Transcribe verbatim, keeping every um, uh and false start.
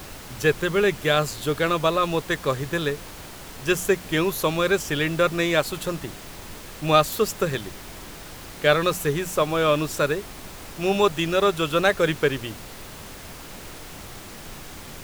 जेतेबेले gas जोगाण बाला मोते कहिदेले जे से केउ समय सिलिंडर नहीं आसुछंती मु आश्वस्त हेली कारण सही समय अनुसार मु मो दिनर योजना करि परिबी।